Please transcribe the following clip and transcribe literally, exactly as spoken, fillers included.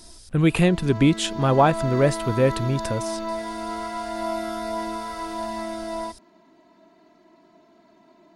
When we came to the beach, my wife and the rest were there to meet us.